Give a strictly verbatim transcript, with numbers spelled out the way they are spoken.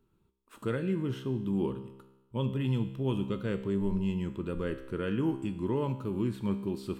В короли вышел дворник. Он принял позу, какая, по его мнению, подобает королю, и громко высморкался в